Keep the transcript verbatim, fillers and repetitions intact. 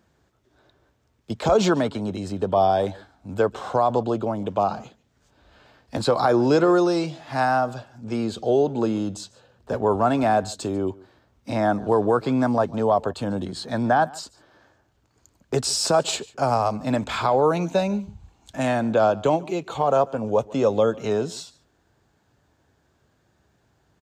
Because you're making it easy to buy, they're probably going to buy. And so I literally have these old leads that we're running ads to, and we're working them like new opportunities. And that's, it's such um, an empowering thing. And uh, don't get caught up in what the alert is.